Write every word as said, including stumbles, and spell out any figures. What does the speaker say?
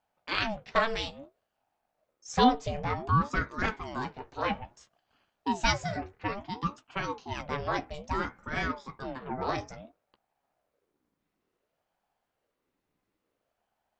I'm coming. Salty then blows out laughing like a pirate. His acid cranky gets cranky and there might be dark clouds on the horizon.